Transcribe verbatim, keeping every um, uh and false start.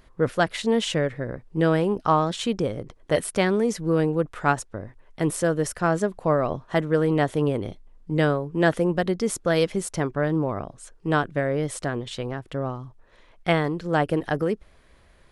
Reflection assured her, knowing all she did, that Stanley's wooing would prosper, and so this cause of quarrel had really nothing in it. No, nothing but a display of his temper and morals, not very astonishing after all. And, like an ugly